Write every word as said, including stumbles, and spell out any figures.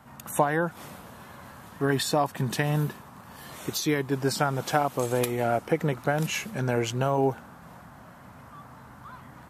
fire, very self-contained. You can see I did this on the top of a uh, picnic bench, and there's no